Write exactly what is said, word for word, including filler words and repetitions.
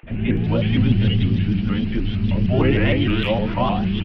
and it's what he was thinking to drink is avoid anger at all costs.